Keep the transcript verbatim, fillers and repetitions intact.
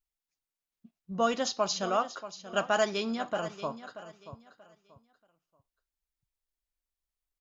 Boires pel xaloc, prepara llenya per al foc.